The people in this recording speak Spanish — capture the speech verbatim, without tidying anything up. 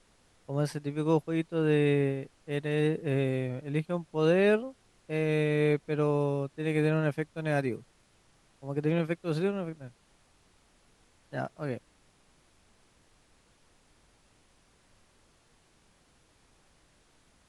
como ese típico jueguito de eres, eh, elige un poder, eh, pero tiene que tener un efecto negativo. Como que tiene un efecto positivo y un efecto negativo. Ya, ok.